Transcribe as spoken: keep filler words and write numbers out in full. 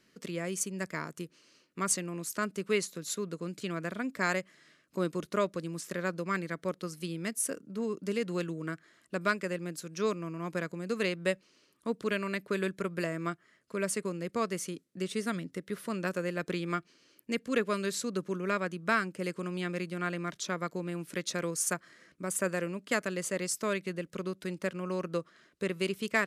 ai sindacati. Ma se nonostante questo il Sud continua ad arrancare, come purtroppo dimostrerà domani il rapporto Svimez, du- delle due l'una. La Banca del Mezzogiorno non opera come dovrebbe, oppure non è quello il problema, con la seconda ipotesi decisamente più fondata della prima. Neppure quando il Sud pullulava di banche l'economia meridionale marciava come un Frecciarossa. Basta dare un'occhiata alle serie storiche del prodotto interno lordo per verificare